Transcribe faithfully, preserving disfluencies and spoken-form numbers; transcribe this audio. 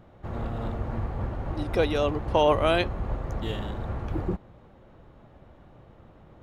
Um, you got your report, right? Yeah.